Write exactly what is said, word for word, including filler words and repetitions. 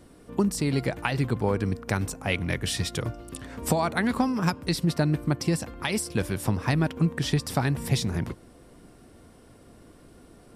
unzählige alte Gebäude mit ganz eigener Geschichte. Vor Ort angekommen, habe ich mich dann mit Matthias Eislöffel vom Heimat- und Geschichtsverein Fechenheim